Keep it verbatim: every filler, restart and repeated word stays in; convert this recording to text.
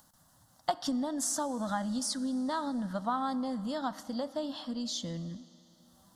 Akken ad nessaweḍ ɣer yiswi-nneɣ, nebḍa anadi ɣef tlata yeḥricen.